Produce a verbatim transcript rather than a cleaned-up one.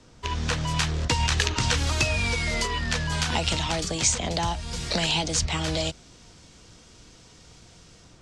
I could hardly stand up. My head is pounding.